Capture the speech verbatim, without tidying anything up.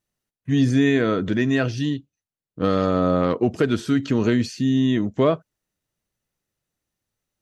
puiser euh, de l'énergie euh, auprès de ceux qui ont réussi ou quoi.